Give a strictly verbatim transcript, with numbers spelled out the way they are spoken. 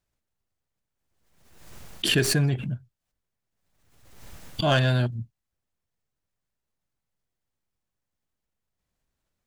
Kesinlikle. Aynen öyle.